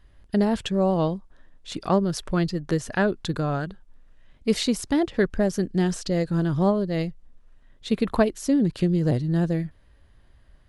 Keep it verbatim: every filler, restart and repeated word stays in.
And after all, she almost pointed this out to God, if she spent her present nest egg on a holiday, she could quite soon accumulate another.